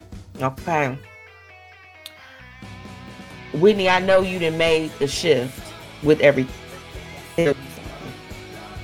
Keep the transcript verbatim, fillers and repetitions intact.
Okay. Whitney, I know you done made the shift with everything.